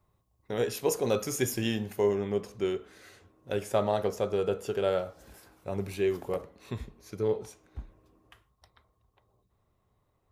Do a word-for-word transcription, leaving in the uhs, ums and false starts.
Ouais, je pense qu'on a tous essayé une fois ou une autre de, avec sa main comme ça, de- d'attirer la- un objet ou quoi. C'est drôle.